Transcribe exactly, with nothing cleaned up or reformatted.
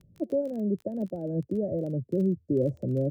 Mä koen ainakin tänä päivänä työelämän kehittyessä myös